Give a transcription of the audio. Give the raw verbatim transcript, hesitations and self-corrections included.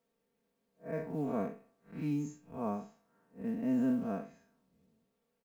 X Y, P, R, and enzyme